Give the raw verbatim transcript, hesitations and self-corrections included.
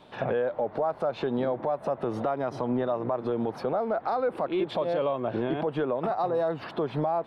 Tak. Opłaca się, nie opłaca, te zdania są nieraz bardzo emocjonalne, ale faktycznie... I podzielone, nie? I podzielone, ale jak już ktoś ma,